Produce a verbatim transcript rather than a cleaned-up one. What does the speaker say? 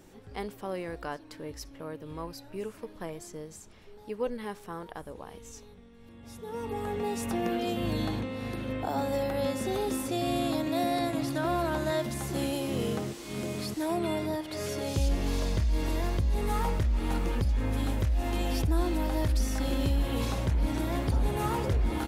and follow your gut to explore the most beautiful places you wouldn't have found otherwise. There's no more mystery. All there is is sea, and then there's no more left to see. There's no more left to see. There's no more left to see.